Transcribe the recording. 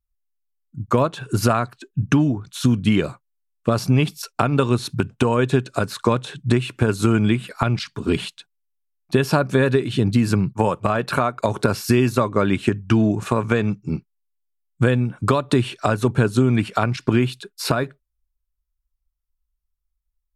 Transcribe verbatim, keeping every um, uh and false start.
Gott sagt du zu dir, was nichts anderes bedeutet, als Gott dich persönlich anspricht. Deshalb werde ich in diesem Wortbeitrag auch das seelsorgerliche Du verwenden. Wenn Gott dich also persönlich anspricht, zeigt